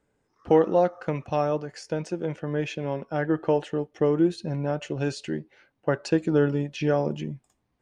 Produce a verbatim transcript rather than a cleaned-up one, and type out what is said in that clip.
Portlock compiled extensive information on agricultural produce and natural history, particularly geology.